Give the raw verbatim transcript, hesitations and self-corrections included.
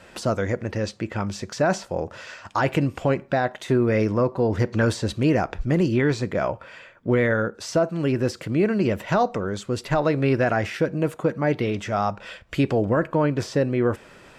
other hypnotist becomes successful. I can point back to a local hypnosis meetup many years ago where suddenly this community of helpers was telling me that I shouldn't have quit my day job. People weren't going to send me referrals.